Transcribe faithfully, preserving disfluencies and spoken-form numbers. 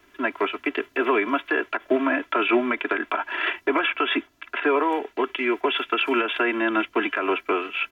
να εκπροσωπείτε. Εδώ είμαστε, τα ακούμε, τα ζούμε κτλ. Εν πάση περιπτώσει, θεωρώ ότι ο Κώστας Τασούλας θα είναι ένας πολύ καλός πρόεδρος.